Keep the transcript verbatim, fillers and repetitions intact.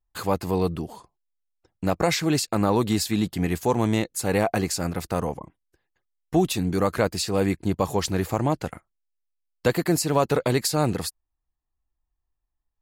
Хватывало дух. Напрашивались аналогии с великими реформами царя Александра второго. Путин, бюрократ и силовик, не похож на реформатора? Так и консерватор Александров